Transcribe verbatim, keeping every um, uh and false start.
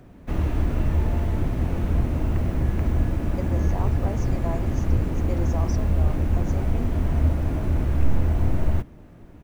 In the southwest United States, it is also known as a pinky pie.